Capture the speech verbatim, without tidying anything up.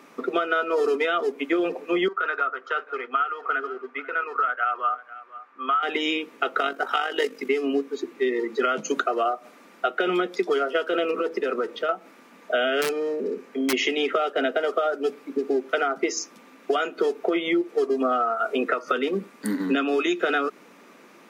Mootummaan naannoo Oromiyaa opiidiyoon kunuyyuu kana gaafachaa ture maaloo kana dubbii kana nurraa dhaabaa maali akkaataa haala itti deemamuutu jiraachuu qaba akkanumatti qoyaashaa kana nurratti darbachaa mishinii faa kana kana faa nutti kanaafis waan tokkoyyuu oduma hin kaffalin namoolii kana